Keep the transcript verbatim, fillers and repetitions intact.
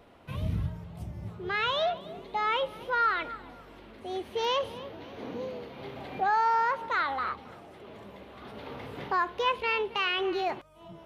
My toy phone. This is rose color. Okay friend, thank you.